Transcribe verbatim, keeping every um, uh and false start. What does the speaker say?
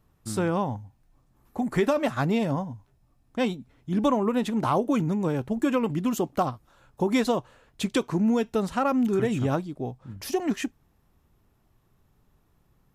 음. 그건 괴담이 아니에요. 그냥 일본 언론에 지금 나오고 있는 거예요. 도쿄전력 믿을 수 없다. 거기에서 직접 근무했던 사람들의 그렇죠. 이야기고 음. 추정 육십